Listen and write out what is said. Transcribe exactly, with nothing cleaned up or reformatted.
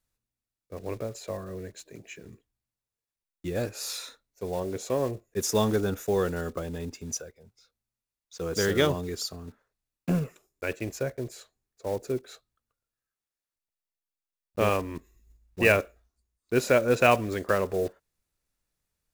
But what about Sorrow and Extinction? Yes. It's the longest song. It's longer than Foreigner by nineteen seconds. So it's the longest song. nineteen seconds. That's all it took. Um, yeah. This this album's incredible.